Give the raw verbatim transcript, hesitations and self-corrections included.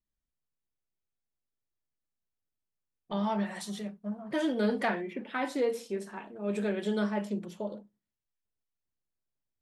哦，原来是这样，嗯但是能敢于去拍这些题材，然后就感觉真的还挺不错的。